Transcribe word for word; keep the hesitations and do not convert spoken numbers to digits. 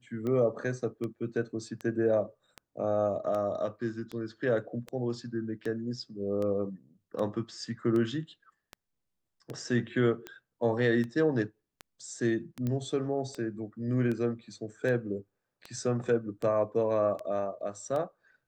tu veux. Après, ça peut peut-être aussi t'aider à, à, à apaiser ton esprit, à comprendre aussi des mécanismes euh, un peu psychologiques. C'est que en réalité, on est, c'est non seulement c'est donc nous les hommes qui sont faibles, qui sommes faibles par rapport à, à, à ça,